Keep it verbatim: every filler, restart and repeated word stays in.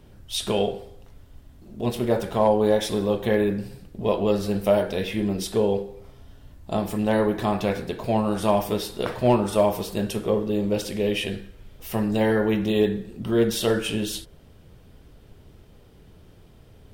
skull. Once we got the call, we actually located what was in fact a human skull. Um, from there, we contacted the coroner's office. The coroner's office then took over the investigation. From there, we did grid searches.